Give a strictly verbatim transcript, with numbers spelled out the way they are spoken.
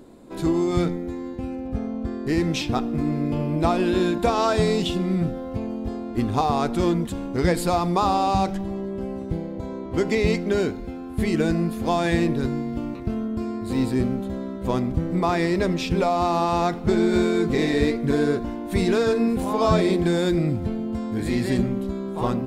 Tour im Schatten all Deichen, in Hart und Ressermark, begegne vielen Freunden, sie sind von meinem Schlag. Begegne vielen Freunden, sie sind von